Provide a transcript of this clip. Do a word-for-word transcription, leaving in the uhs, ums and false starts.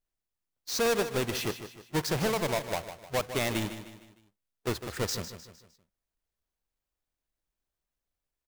Servant leadership looks a hell of a lot like what Gandhi was professing.